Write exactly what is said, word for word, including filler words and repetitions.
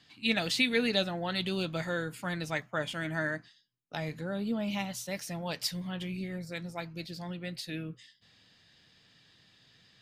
you know, she really doesn't want to do it, but her friend is like pressuring her, like, girl, you ain't had sex in what, two hundred years? And it's like, bitch, it's only been two.